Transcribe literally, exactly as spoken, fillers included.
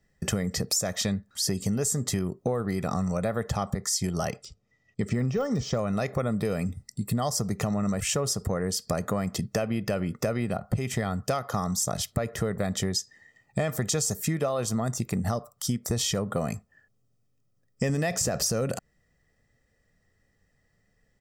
the Touring Tips section so you can listen to or read on whatever topics you like. If you're enjoying the show and like what I'm doing, you can also become one of my show supporters by going to w w w dot patreon dot com slash bike tour adventures, and for just a few dollars a month you can help keep this show going. In the next episode,